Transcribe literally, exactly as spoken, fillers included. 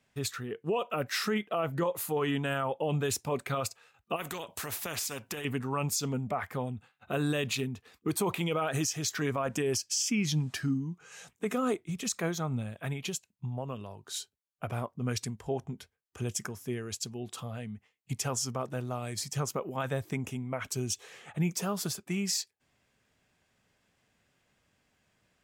history. What a treat I've got for you now on this podcast. I've got Professor David Runciman back on, a legend. We're talking about his History of Ideas Season two. The guy, he just goes on there and he just monologues about the most important political theorists of all time. He tells us about their lives. He tells us about why their thinking matters. And he tells us that these